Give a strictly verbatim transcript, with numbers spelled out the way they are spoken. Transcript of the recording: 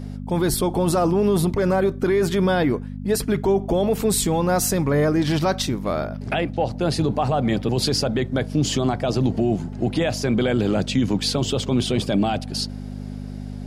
conversou com os alunos no plenário três de maio e explicou como funciona a Assembleia Legislativa. A importância do parlamento, você saber como é que funciona a Casa do Povo, o que é a Assembleia Legislativa, o que são suas comissões temáticas.